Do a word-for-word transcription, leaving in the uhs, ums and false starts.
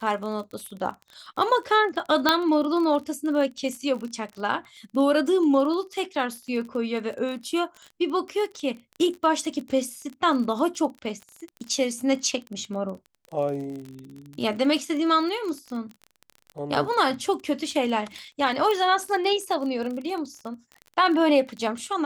Karbonatlı suda. Ama kanka adam marulun ortasını böyle kesiyor bıçakla. Doğradığı marulu tekrar suya koyuyor ve ölçüyor. Bir bakıyor ki ilk baştaki pestisitten daha çok pestisit içerisine çekmiş marul. Ay. Ya demek istediğimi anlıyor musun? Anladım. Ya bunlar çok kötü şeyler. Yani o yüzden aslında neyi savunuyorum biliyor musun? Ben böyle yapacağım. Şu an